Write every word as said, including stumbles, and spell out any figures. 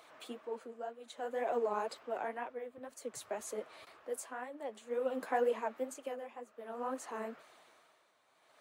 people who love each other a lot but are not brave enough to express it. The time that Drew and Carly have been together has been a long time,